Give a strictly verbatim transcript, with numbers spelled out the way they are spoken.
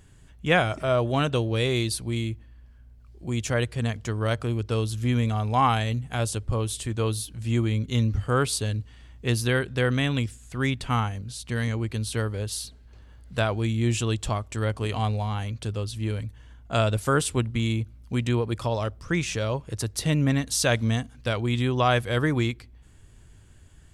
Yeah, uh, one of the ways we we try to connect directly with those viewing online as opposed to those viewing in person is there there are mainly three times during a weekend service that we usually talk directly online to those viewing. Uh, the first would be we do what we call our pre-show. It's a ten-minute segment that we do live every week.